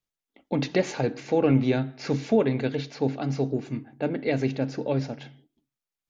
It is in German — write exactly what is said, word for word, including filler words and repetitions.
Und deshalb fordern wir, zuvor den Gerichtshof anzurufen, damit er sich dazu äußert.